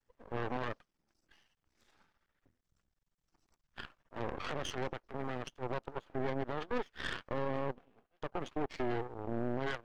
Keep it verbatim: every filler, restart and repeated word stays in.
Вот. Хорошо, я так понимаю, что вопросов я не дождусь. В таком случае, наверное,